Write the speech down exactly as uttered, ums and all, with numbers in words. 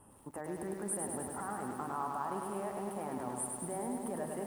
thirty-three percent with Prime on all body care and candles. Then get a